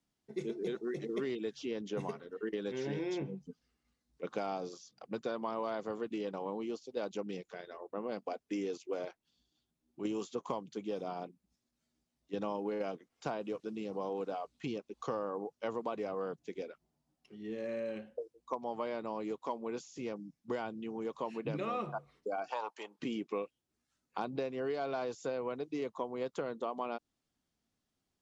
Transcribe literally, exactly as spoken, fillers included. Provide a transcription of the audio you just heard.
it, it, it really changed, man. It really mm. changed. Because I tell my wife every day, you know, when we used to do Jamaica, you know, remember about days where we used to come together and, you know, we tidy up the neighborhood, uh, paint the curb, everybody I work together. Yeah. Come over here, you know, you come with the same brand new, you come with them, no. They are helping people. And then you realize uh, when the day come, when you turn to a man